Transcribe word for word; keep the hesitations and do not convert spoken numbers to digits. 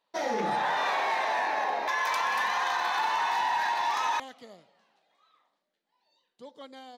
Tuko na